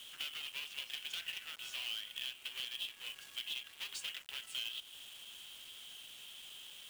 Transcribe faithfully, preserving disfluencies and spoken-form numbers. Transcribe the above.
design and the way that she looks. Like, she looks like a princess.